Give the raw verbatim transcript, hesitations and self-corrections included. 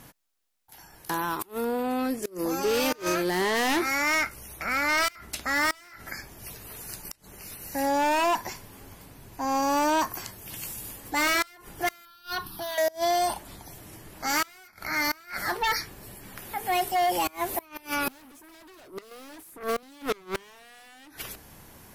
A'udzu billah.